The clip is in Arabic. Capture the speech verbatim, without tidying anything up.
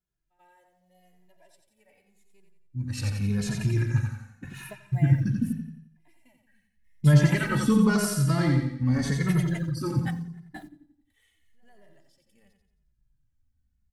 نبقى شاكيرة، ايه المشكلة؟ شاكيرة شاكيرة. زحمة يعني. ما هي شاكيرة بالصوت بس، طيب ما هي شاكيرة مش بالصوت. لا لا لا، شاكيرة.